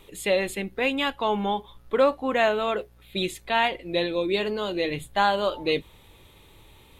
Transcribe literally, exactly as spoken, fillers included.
Se desempeña como Procurador Fiscal del Gobierno del Estado de